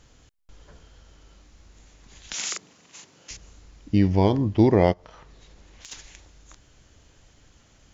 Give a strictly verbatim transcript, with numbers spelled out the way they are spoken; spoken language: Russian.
иван дурак